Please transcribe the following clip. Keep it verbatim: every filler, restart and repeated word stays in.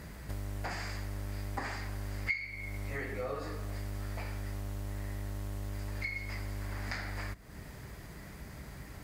Here it goes.